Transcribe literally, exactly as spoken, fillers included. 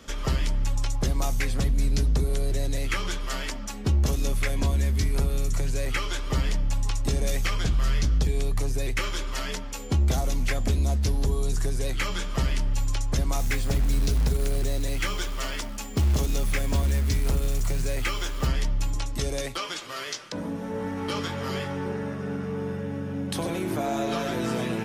Then my bitch make me look good and they love it, right? Put a little flame on every hood cause they love it, right? Yeah, they love it, right? Chill cause they love it, right? Got them jumping out the woods cause they love it, right? Then my bitch make me look good and they love it, right? Put a little flame on every hood cause they love it, right? Yeah, they love it, right? Love it, right? twenty-five letters